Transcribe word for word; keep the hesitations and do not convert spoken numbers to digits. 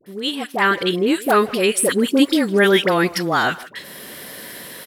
We have found a new phone case that we think you're really going to love.